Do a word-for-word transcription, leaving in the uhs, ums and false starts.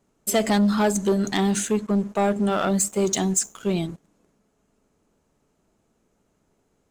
second husband and frequent partner on stage and screen.